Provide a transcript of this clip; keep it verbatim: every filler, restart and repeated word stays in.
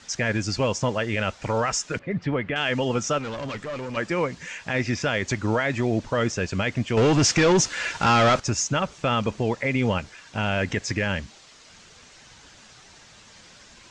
skaters as well. It's not like you're going to thrust them into a game all of a sudden, like, oh my God, what am I doing? As you say, it's a gradual process of making sure all the skills are up to snuff uh, before anyone uh, gets a game.